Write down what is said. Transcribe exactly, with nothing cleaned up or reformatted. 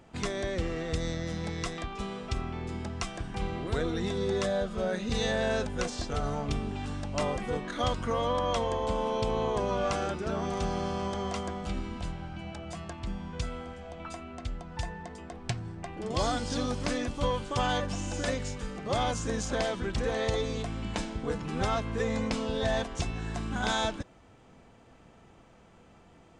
Will he ever hear the sound of the cockcrow at dawn? One, two, three, four, five, six buses every day, with nothing left at the